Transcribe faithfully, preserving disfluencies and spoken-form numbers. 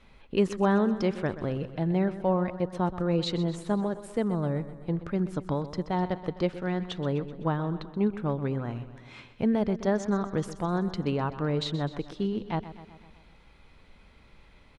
is wound differently, and therefore its operation is somewhat similar in principle to that of the differentially wound neutral relay, in that it does not respond to the operation of the key at